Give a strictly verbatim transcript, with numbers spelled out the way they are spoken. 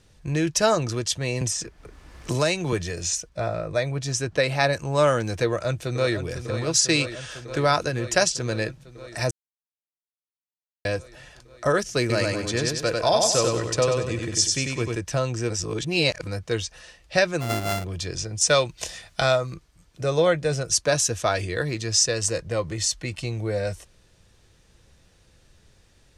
new tongues, which means languages, uh, languages that they hadn't learned, that they were unfamiliar, unfamiliar with. And we'll see throughout the New Testament it has with earthly languages, but also we're told that you can speak with the tongues of the and that there's heavenly languages. And so um, the Lord doesn't specify here. He just says that they'll be speaking with